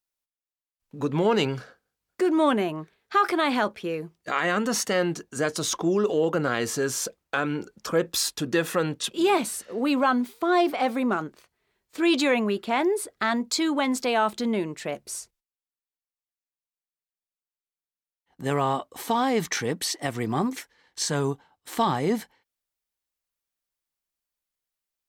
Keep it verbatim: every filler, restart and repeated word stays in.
Good morning. Good morning. How can I help you? I understand that the school organizes um, trips to different... Yes, we run five every month. Three during weekends and two Wednesday afternoon trips. There are five trips every month, so five